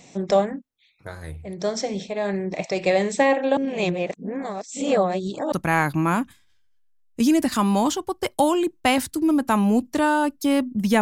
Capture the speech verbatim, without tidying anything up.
montón. Ay. Entonces dijeron, esto hay que vencerlo. Ναι, το πράγμα. Γίνεται χαμός, οπότε όλοι πέφτουμε με τα μούτρα και διαβάζουμε.